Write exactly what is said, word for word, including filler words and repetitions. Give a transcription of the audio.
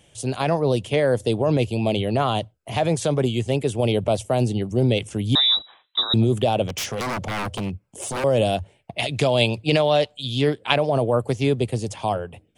and I don't really care if they were making money or not, having somebody you think is one of your best friends and your roommate for years moved out of a trailer park in Florida going, you know what, you're I don't want to work with you because it's hard.